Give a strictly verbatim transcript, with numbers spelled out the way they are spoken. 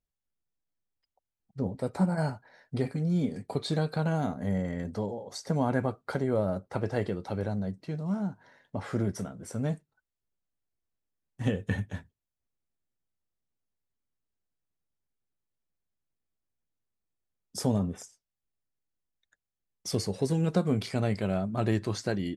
どうだただ、逆にこちらから、えーどうしてもあればっかりは食べたいけど食べらんないっていうのは、まあ、フルーツなんですよね。ええ、そうなんです。そうそう、保存が多分効かないから、まあ、冷凍したり